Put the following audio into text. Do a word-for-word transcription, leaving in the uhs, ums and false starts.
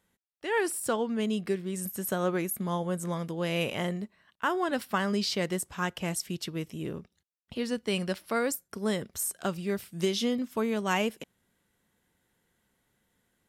There are so many good reasons to celebrate small wins along the way, and I want to finally share this podcast feature with you. Here's the thing, the first glimpse of your vision for your life